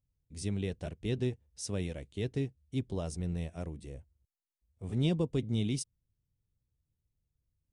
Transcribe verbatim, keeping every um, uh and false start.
К земле торпеды, свои ракеты и плазменные орудия. В небо поднялись